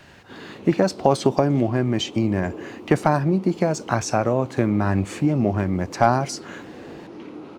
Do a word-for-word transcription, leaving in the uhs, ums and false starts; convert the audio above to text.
یکی از پاسخهای مهمش اینه که فهمید یکی از اثرات منفی مهم ترس